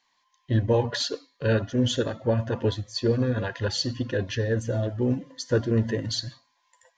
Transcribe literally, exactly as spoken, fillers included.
Il box raggiunse la quarta posizione nella classifica jazz album statunitense.